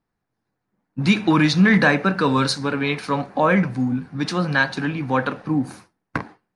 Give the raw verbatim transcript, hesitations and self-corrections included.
The original diaper covers were made from oiled wool which was naturally waterproof.